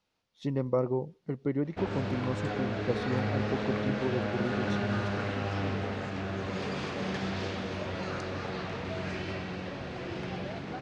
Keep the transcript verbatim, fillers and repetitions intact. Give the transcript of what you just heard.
Sin embargo, el periódico continuó su publicación al poco tiempo de ocurrido el siniestro.